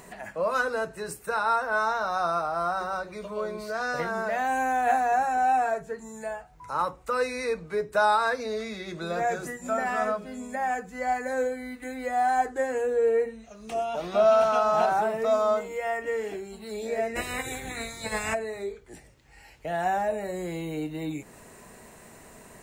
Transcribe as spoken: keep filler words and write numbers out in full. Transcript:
ولا تستعجبوا الناس الناس عالطيب بتعيب لا تستغرب الناس يا ليل يا ليل الله الله سلطان يا ليل يا ليل يا ليل يا ليل